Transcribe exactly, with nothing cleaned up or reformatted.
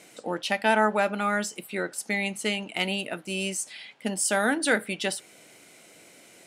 or check out our webinars if you're experiencing any of these concerns, or if you just